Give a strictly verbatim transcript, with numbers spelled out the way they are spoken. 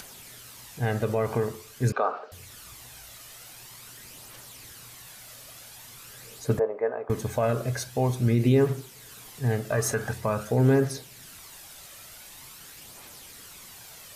and the marker is gone. So then again I go to File, Export Media, and I set the file format.